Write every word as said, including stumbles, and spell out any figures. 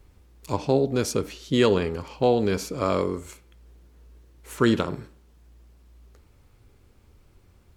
a wholeness of healing, a wholeness of freedom.